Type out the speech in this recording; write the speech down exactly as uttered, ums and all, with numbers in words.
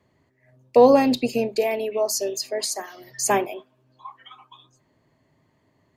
Boland became Danny Wilson's first signing.